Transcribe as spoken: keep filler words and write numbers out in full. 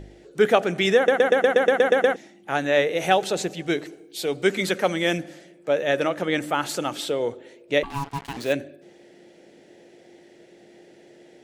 Book up and be there. And uh, it helps us if you book. So bookings are coming in, but uh, they're not coming in fast enough. So get bookings in.